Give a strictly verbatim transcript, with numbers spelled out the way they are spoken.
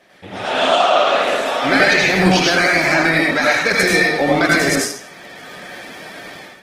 وجه مشترك همه وحدت امت